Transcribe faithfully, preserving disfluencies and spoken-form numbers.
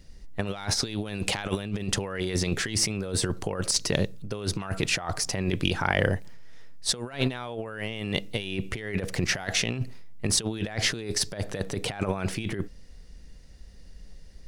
And lastly, when cattle inventory is increasing, those reports to those market shocks tend to be higher. So right now we're in a period of contraction, and so we'd actually expect that the cattle on feed report